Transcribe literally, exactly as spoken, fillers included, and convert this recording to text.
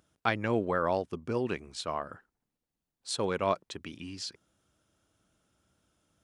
I know where all the buildings are, so it ought to be easy.